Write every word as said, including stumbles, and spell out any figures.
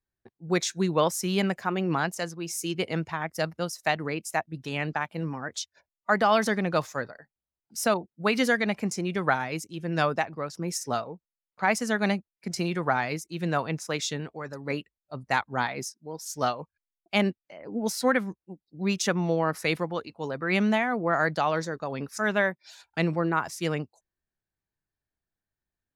which we will see in the coming months as we see the impact of those Fed rates that began back in March, our dollars are going to go further. So wages are going to continue to rise, even though that growth may slow. Prices are going to continue to rise, even though inflation or the rate of that rise will slow. And we'll sort of reach a more favorable equilibrium there where our dollars are going further and we're not feeling